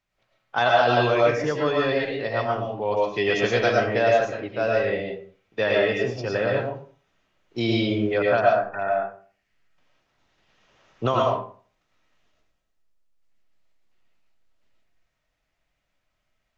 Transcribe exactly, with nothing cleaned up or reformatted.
Al, al lugar que sí he podido ir es a Moncos, que yo sé que también queda cerquita de, de ahí de Sincelejo. Y, o sea, no,